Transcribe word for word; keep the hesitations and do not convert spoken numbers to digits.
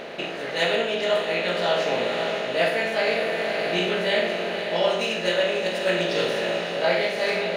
The revenue nature of items are shown. Left hand side represents all the revenue expenditures. Right hand side